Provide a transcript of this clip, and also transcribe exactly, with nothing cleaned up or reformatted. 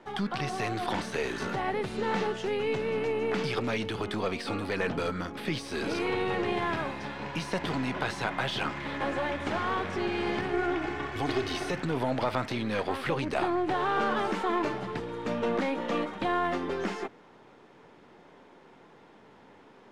toutes les scènes françaises. Irma est de retour avec son nouvel album Faces. Et sa tournée passe à Agen. Vendredi sept novembre à vingt et une heures au Florida.